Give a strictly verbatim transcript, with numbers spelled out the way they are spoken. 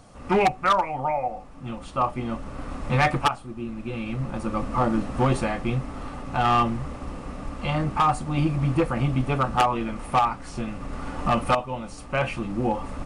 do a barrel roll, you know, stuff, you know, and that could possibly be in the game as like a part of his voice acting. Um, and possibly he could be different. He'd be different probably than Fox and um, Falco, and especially Wolf.